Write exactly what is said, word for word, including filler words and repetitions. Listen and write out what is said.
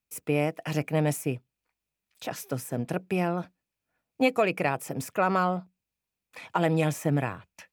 zpět a řekneme si, často jsem trpěl, několikrát jsem zklamal, ale měl jsem rád.